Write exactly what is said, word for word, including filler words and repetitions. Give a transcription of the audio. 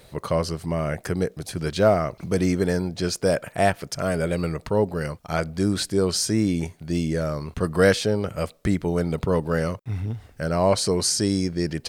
because of my commitment to the job. But even in just that half a time that I'm in the program, I do still see the um, progression of people in the program. Mm-hmm. And I also see the determination